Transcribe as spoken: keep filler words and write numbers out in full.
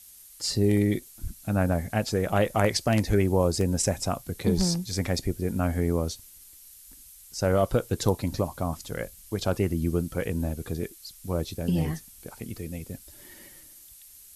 to... Oh, no, no. Actually, I, I explained who he was in the setup because mm-hmm. just in case people didn't know who he was. So I put the talking clock after it, which ideally you wouldn't put in there because it's words you don't yeah. need. But I think you do need it.